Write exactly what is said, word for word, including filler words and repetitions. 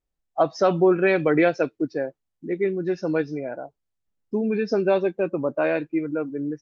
अब सब बोल रहे हैं बढ़िया सब कुछ है, लेकिन मुझे समझ नहीं आ रहा। तू मुझे समझा सकता है तो बता यार कि मतलब इनमें